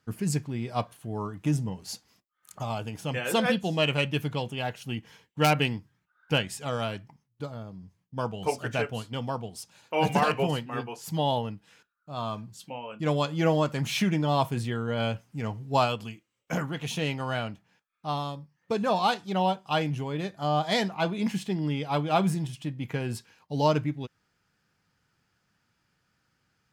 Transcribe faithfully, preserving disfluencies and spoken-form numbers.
or physically up for gizmos. Uh, I think some yeah, some people might have had difficulty actually grabbing dice or uh, um, marbles Poker at that chips. point. No marbles. Oh, at marbles, that point, marbles, small and um, small. And you don't want you don't want them shooting off as you're uh, you know wildly ricocheting around. Um, but no, I you know what I enjoyed it, uh, and I interestingly I, I was interested because a lot of people